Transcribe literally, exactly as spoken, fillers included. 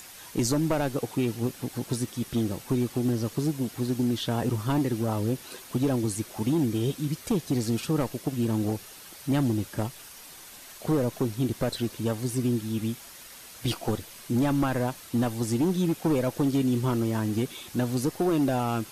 izo mbaraga ukwiye kuzikipinga ukwiye kumeza kuzigumisha iruhande rwawe kugira ngo zikurinde ibitekerezo bishobora kukubwira ngo nyamuneka kubera ko Nkindi Patrick yavuze ibi ngibi bikore, nyamara navuze ibi ngibi kubera ko ngiye n'impano yanjye, navuze ko wenda